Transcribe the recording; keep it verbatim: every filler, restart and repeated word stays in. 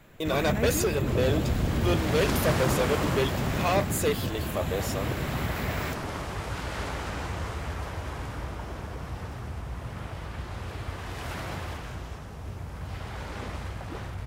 In einer besseren Welt würden Weltverbesserer die Welt tatsächlich verbessern.